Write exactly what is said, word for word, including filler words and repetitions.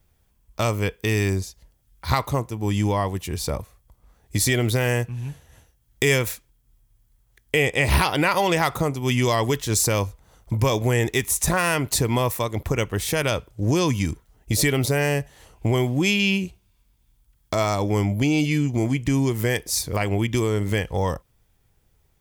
of it is how comfortable you are with yourself. You see what I'm saying? Mm-hmm. If and, and how not only how comfortable you are with yourself, but when it's time to motherfucking put up or shut up, will you? You see what I'm saying? When we, uh, when we and you, when we do events, like when we do an event or